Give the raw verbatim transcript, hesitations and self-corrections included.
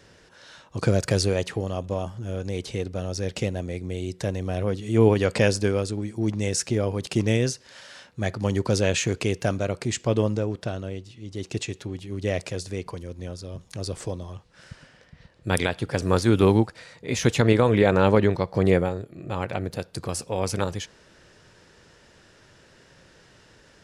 A következő egy hónapban, négy hétben azért kéne még mélyíteni, mert hogy jó, hogy a kezdő az úgy, úgy néz ki, ahogy kinéz, meg mondjuk az első két ember a kispadon, de utána így, így egy kicsit úgy, úgy elkezd vékonyodni az a, az a fonal. Meglátjuk, ez ma az ő dolguk. És hogyha még Angliánál vagyunk, akkor nyilván már említettük az Arsenalt is.